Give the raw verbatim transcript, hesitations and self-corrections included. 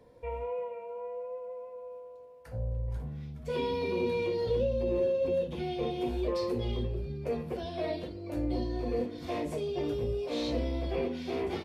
Delicate, find a seashell.